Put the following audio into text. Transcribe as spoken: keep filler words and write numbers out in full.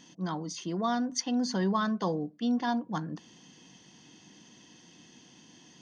牛池灣清水灣道邊間雲